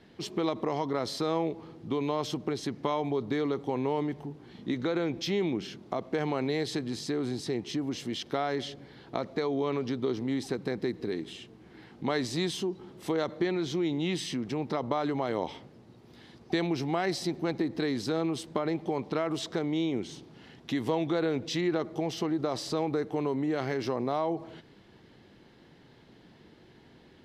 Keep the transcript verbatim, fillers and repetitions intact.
Pela prorrogação do nosso principal modelo econômico e garantimos a permanência de seus incentivos fiscais até o ano de dois mil e setenta e três. Mas isso foi apenas o início de um trabalho maior. Temos mais cinquenta e três anos para encontrar os caminhos que vão garantir a consolidação da economia regional